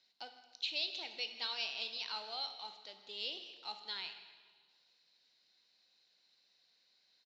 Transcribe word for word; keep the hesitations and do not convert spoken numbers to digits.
A train can break down at any hour of the day of night